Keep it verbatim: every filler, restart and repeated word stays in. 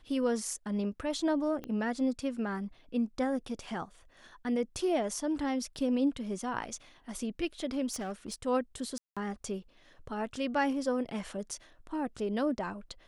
He was an impressionable, imaginative man in delicate health, and the tears sometimes came into his eyes as he pictured himself restored to society, partly by his own efforts, partly, no doubt,